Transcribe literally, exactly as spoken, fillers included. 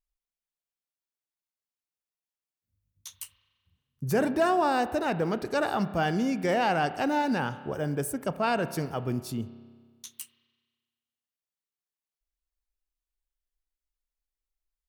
Jar dawa tana da matuƙar amfani ga yara ƙanana waɗanda suka fara cin abinci.